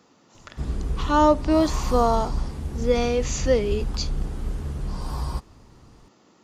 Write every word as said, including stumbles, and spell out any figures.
How beautiful they fit!